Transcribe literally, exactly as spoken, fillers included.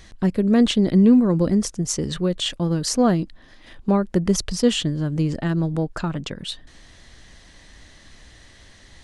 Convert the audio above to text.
I could mention innumerable instances which, although slight, mark the dispositions of these admirable cottagers.